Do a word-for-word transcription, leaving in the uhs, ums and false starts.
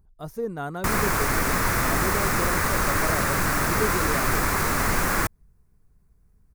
असे नानाविध प्रश्न आंबेगावकरांच्या कपाळावर लिहिले गेले आहेत.